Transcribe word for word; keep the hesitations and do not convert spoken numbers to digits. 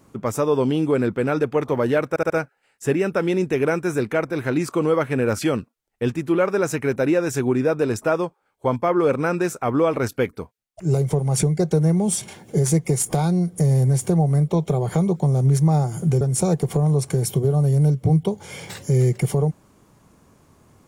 el pasado domingo en el penal de Puerto Vallarta, serían también integrantes del cártel Jalisco Nueva Generación. El titular de la Secretaría de Seguridad del Estado, Juan Pablo Hernández, habló al respecto. La información que tenemos es de que están en este momento trabajando con la misma organizada, que fueron los que estuvieron ahí en el punto, eh, que fueron